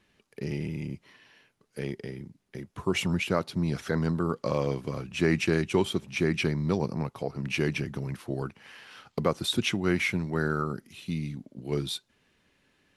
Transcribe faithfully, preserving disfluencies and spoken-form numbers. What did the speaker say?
a a a, a person reached out to me, a family member of uh, J J, Joseph J J Millet, I'm going to call him J J going forward, about the situation where he was